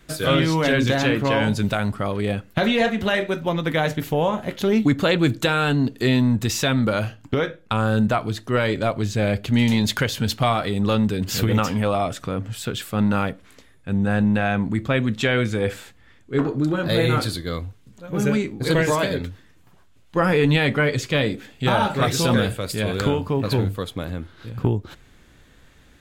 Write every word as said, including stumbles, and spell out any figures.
So you and Joseph Dan J. Kroll. Jones and Dan Kroll, yeah. Have you have you played with one of the guys before, actually? We played with Dan in December. Good. And that was great. That was uh, Communion's Christmas party in London. Sweet. At the Notting Hill Arts Club. It was such a fun night. And then um, we played with Joseph. We, we weren't playing ages our, ago. Was it? We, it was in Brighton. Escape. Brighton, yeah, Great Escape. Yeah, ah, Great Escape Summer. Festival, yeah. yeah. Cool, cool, That's cool. That's when we first met him. Yeah. Cool.